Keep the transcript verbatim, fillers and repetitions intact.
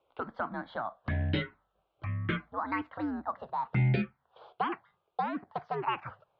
Put the top note short. You want a nice clean octave there. Yeah, yeah, it's